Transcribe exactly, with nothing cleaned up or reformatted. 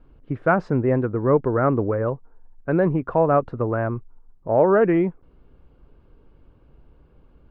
He fastened the end of the rope around the whale, and then he called out to the lamb, "All ready."